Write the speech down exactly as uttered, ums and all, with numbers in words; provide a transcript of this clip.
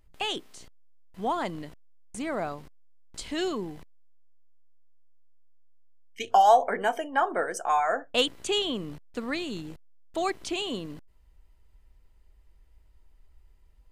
eight, one, zero, two. The all or nothing numbers are eighteen, three, fourteen,